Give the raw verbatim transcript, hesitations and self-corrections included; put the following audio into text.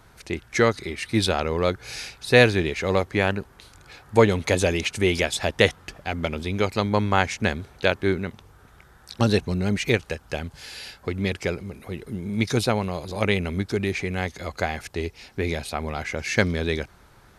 csak és kizárólag szerződés alapján vagyonkezelést végezhetett ebben az ingatlanban, más nem. Tehát ő nem. Azért mondom, nem is értettem, hogy miért kell, hogy mi köze van az aréna működésének a Kft. Végelszámolásához. Semmi az éget.